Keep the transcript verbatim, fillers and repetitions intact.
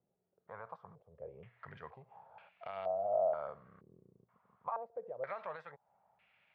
In realtà sono, sono carini come giochi. Uh, ma aspettiamo, tra l'altro adesso che